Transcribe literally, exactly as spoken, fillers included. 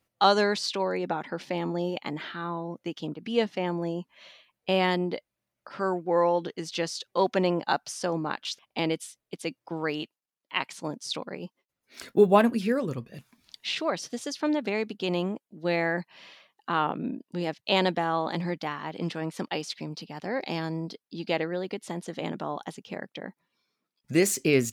other story about her family and how they came to be a family. And her world is just opening up so much. And it's it's a great, excellent story. Well, why don't we hear a little bit? Sure. So this is from the very beginning where um, we have Annabelle and her dad enjoying some ice cream together. And you get a really good sense of Annabelle as a character. This is